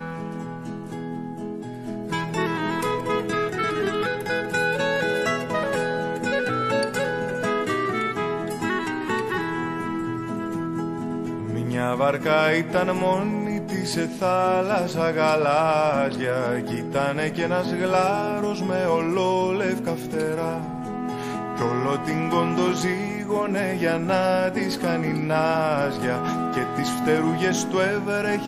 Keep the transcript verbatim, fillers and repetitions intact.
Μια βάρκα ήταν μόνη της σε θάλασσα γαλάζια κι ήτανε κι ένας γλάρος με ολόλευκα φτερά κι όλο την κοντοζήγωνε για να της κάνει νάζια και τις φτερούγες του έβρεχε